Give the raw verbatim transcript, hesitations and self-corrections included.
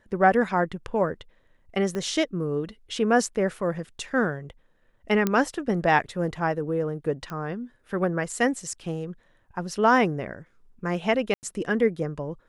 the rudder hard to port, and as the ship moved, she must therefore have turned, and I must have been back to untie the wheel in good time, for when my senses came, I was lying there, my head against the under gimble,